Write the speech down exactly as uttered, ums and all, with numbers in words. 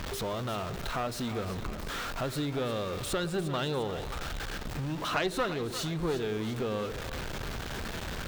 索安娜，她是一个很，她是一个算是蛮有，嗯，还算有机会的一个